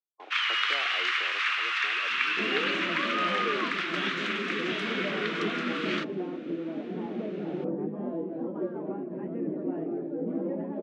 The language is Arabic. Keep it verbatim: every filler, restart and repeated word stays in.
فاكرة أو تعرف حاجة اسمها الأبديل؟